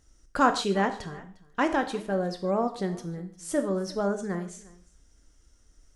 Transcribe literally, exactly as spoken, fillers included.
Caught you that time. I thought you fellows were all gentlemen, civil as well as nice.